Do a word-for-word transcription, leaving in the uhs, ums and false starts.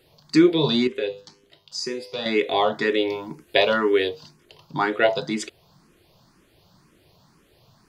do believe that since they are getting better with Minecraft, that these